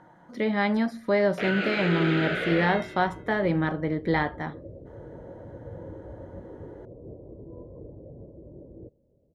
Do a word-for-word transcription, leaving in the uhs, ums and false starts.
Tres años fue docente en la Universidad FASTA de Mar del Plata.